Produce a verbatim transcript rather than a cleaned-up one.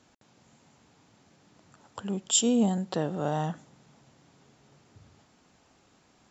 включи нтв